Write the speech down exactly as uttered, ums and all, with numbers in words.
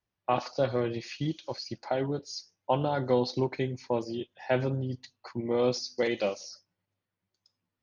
After her defeat of the pirates, Honor goes looking for the Heavenly Commerce raiders.